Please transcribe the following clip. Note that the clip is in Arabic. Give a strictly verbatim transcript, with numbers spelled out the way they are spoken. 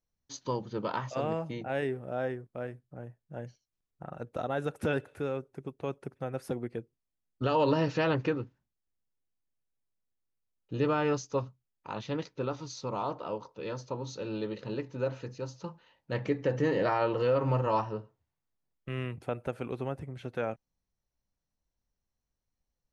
اسطى بتبقى احسن اه بكتير. ايوه ايوه ايوه ايوه ايوه. انت انا عايزك ت- ت- ت- تقعد تقنع نفسك بكده. لا والله فعلا كده. ليه بقى يا اسطى؟ علشان اختلاف السرعات، او اخت... يا اسطى بص، اللي بيخليك تدرفت يا اسطى انك انت تنقل على الغيار مره واحده. امم فانت في الاوتوماتيك مش هتعرف.